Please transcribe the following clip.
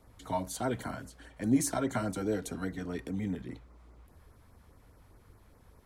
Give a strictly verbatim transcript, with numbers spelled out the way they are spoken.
called cytokines. And these cytokines are there to regulate immunity.